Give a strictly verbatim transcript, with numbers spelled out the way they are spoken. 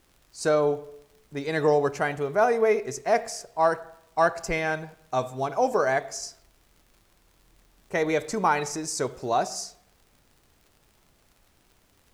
So the integral we're trying to evaluate is x arc, arctan of one over x. Okay, we have two minuses, so plus